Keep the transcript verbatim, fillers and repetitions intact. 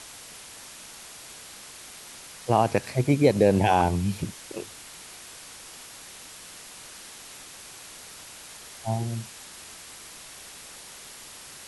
เราอาจจะแค่ขี้เกียจเดินทาง